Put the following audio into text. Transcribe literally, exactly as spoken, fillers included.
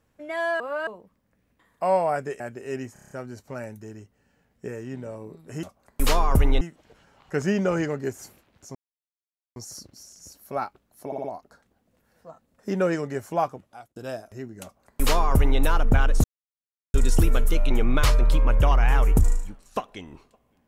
No. Oh, I did. I did. Eddie, I'm just playing, Diddy. Yeah, you know he. You are in your. Cause he know he gonna get some, some flock, flock. Flock. He know he gonna get flock after that. Here we go. You are and you're not about it. So just leave my dick in your mouth and keep my daughter outie. You fucking.